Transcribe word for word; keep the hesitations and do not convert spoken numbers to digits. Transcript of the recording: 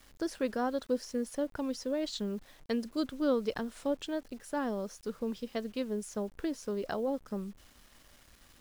thus regarded with sincere commiseration and goodwill the unfortunate exiles to whom he had given so princely a welcome.